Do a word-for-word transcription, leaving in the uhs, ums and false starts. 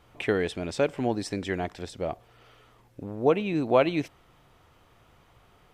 Curious, man. Aside from all these things you're an activist about, what do you? Why do you?